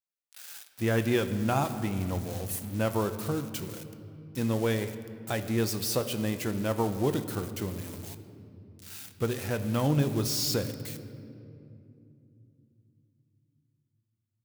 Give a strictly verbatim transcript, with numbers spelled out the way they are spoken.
The idea of not being a wolf never occurred to it, in the way ideas of such a nature never would occur to an animal. But it had known it was sick.